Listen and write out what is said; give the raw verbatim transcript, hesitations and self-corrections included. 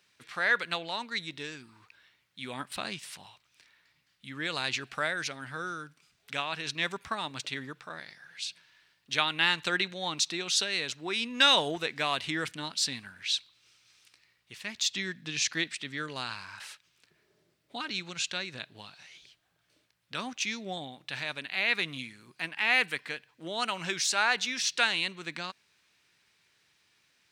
prayer, but no longer you do, you aren't faithful. You realize your prayers aren't heard. God has never promised to hear your prayers. John nine thirty-one still says, we know that God heareth not sinners. If that's the description of your life, why do you want to stay that way? Don't you want to have an avenue, an advocate, one on whose side you stand with the God?